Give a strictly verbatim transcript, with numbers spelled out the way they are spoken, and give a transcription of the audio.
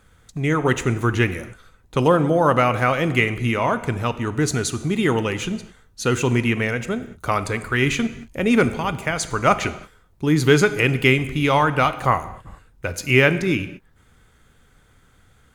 near Richmond, Virginia. To learn more about how Endgame P R can help your business with media relations, social media management, content creation, and even podcast production, please visit endgame p r dot com. That's E N D